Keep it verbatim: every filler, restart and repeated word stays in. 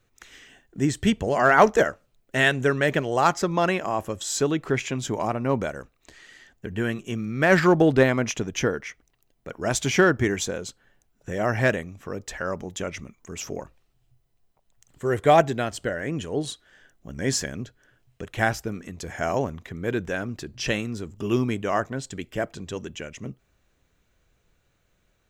These people are out there, and they're making lots of money off of silly Christians who ought to know better. They're doing immeasurable damage to the church. But rest assured, Peter says, they are heading for a terrible judgment. Verse four. For if God did not spare angels when they sinned, but cast them into hell and committed them to chains of gloomy darkness to be kept until the judgment,